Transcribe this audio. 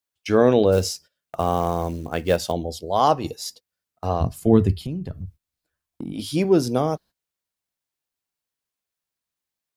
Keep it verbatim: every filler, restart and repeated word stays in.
journalists, um, I guess almost lobbyists uh, for the kingdom. He was not